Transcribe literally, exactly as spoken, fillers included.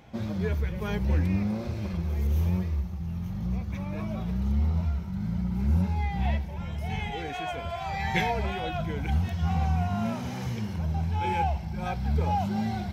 Kabila pa yung fireball. Ouais, c'est ça. Oh, les gueules. Ah putain.